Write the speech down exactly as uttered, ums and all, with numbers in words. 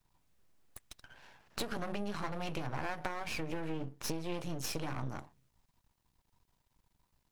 就可能比你好那么一点吧，但当时就是结局挺凄凉的。